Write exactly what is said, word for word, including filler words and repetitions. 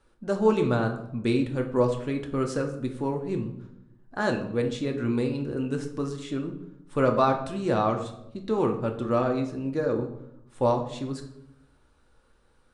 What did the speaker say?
The holy man bade her prostrate herself before him, and when she had remained in this position for about three hours, he told her to rise and go, for she was